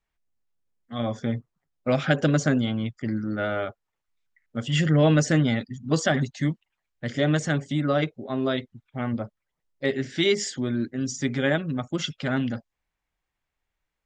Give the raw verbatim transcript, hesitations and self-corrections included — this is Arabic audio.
اه فاهم. لو حتى مثلا يعني في ال مفيش اللي هو مثلا يعني بص على اليوتيوب، هتلاقي مثلا في لايك وان لايك والكلام ده. الفيس والانستجرام ما فيهوش الكلام ده.